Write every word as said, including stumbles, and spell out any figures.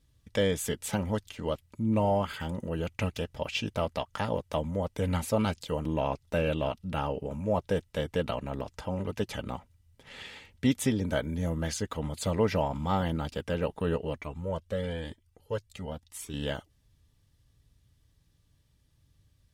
แต่เสร็จสั่งหัวจวดนอหังว่าจะแกพอชีเตาต่อข้าวเตามัวเตน่าซ้อนอาจวนหลอดแต่หลอดดาวมัวเตเตเตดาวน่ะหลอดท้องรู้ได้ฉันเนาะปีจิลินดานิวเม็กซิโกมันจะรู้จอมากน่าจะแต่เราก็อยู่อดเรามัวเตหัวจวดเสีย